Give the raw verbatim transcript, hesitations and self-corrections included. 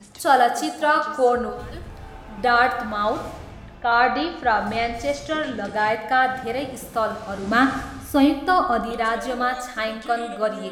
चलचित्र Cornwall, Dartmouth, Cardiff र Manchester लगायतका धेरै स्थलहरूमा संयुक्त अधिराज्यमा छायाङ्कन गरिएको